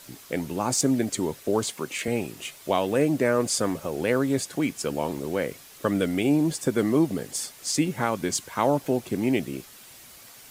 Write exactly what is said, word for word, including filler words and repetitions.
and blossomed into a force for change, while laying down some hilarious tweets along the way. From the memes to the movements, see how this powerful community